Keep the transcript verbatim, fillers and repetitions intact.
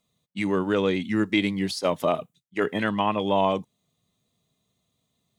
you were really, you were beating yourself up. Your inner monologue